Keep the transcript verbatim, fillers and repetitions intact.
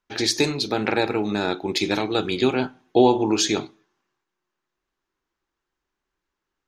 Els existents van rebre una considerable millora o evolució.